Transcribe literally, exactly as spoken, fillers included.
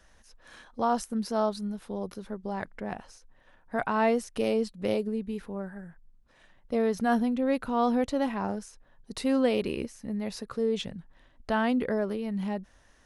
lost themselves in the folds of her black dress. Her eyes gazed vaguely before her. There was nothing to recall her to the house. The two ladies, in their seclusion, dined early and had